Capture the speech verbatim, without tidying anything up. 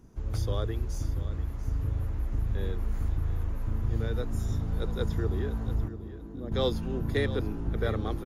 sightings, sightings, and you know that's that, that's really it. That's really it. Like I was camping about a month